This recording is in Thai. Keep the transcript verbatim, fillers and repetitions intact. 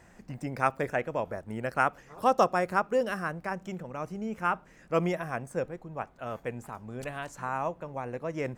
จริงๆครับใครๆก็บอกแบบนี้นะครับข้อต่อไปครับเรื่องอาหารการกินของเราที่นี่ครับเรามีอาหารเสิร์ฟให้คุณหวัด เอ่อ เป็นสามมื้อนะฮะเช้ากลางวันแล้วก็เย็น